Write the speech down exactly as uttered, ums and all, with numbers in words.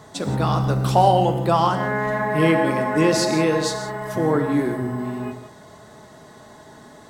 of God, the call of God. Amen. This is for you.